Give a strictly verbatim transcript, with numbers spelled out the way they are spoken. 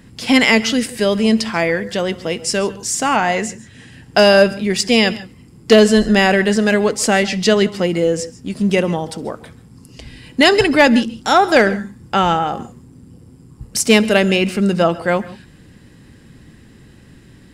can actually fill the entire jelly plate. So size of your stamp doesn't matter. Doesn't matter what size your jelly plate is. You can get them all to work. Now I'm going to grab the other uh, stamp that I made from the Velcro.